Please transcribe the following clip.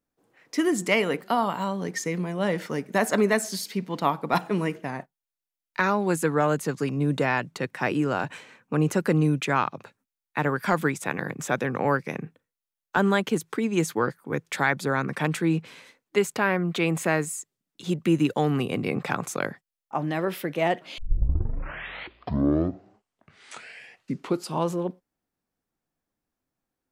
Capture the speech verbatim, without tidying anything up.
to this day, like, oh, Al, like, saved my life. Like, that's, I mean, that's just people talk about him like that. Al was a relatively new dad to Kaila when he took a new job at a recovery center in Southern Oregon. Unlike his previous work with tribes around the country, this time, Jane says, he'd be the only Indian counselor. I'll never forget. He puts all his little